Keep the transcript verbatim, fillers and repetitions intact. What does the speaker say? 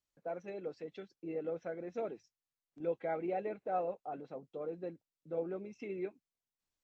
tratarse de los hechos y de los agresores, lo que habría alertado a los autores del doble homicidio